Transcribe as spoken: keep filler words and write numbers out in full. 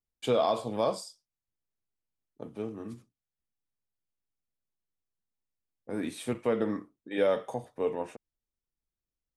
Welche Art von was? Bei Birnen. Also ich würde bei einem, ja, Kochbirnen wahrscheinlich.